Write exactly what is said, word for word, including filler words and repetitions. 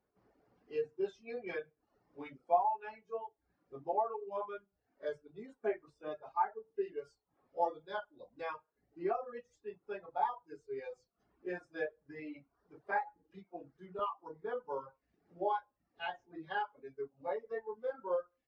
is this union between the fallen angel, the mortal woman, as the newspaper said, the hybrid fetus, or the Nephilim. Now, the other interesting thing about this is, is that the, the fact that people do not remember what actually happened. And the way they remember